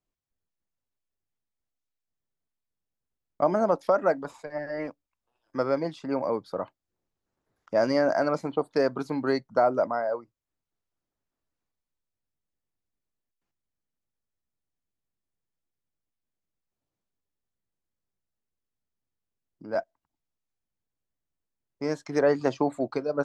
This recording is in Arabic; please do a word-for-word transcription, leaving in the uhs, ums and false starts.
اه، ما انا بتفرج بس يعني ما بعملش ليهم قوي بصراحه. يعني انا أنا مثلا شفت بريزون بريك ده، علق معايا قوي. لا، في ناس كتير قالت لي اشوفه وكده.